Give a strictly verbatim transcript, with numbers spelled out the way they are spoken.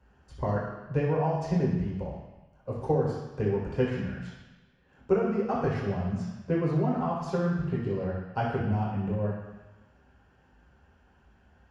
part, they were all timid people. Of course, they were petitioners. But of the uppish ones, there was one officer in particular I could not endure.